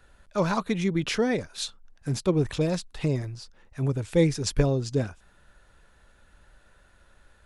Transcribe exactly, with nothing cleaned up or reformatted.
Oh, how could you betray us? And stood with clasped hands and with a face as pale as death.